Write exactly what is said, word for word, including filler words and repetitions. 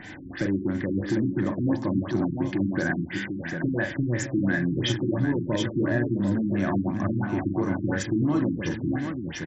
fejükön keresztül, hogy a hatalmat kénytelenítik keresztül menni. És akkor az Európa eltudna menni a második koron keresztül nagyon sok.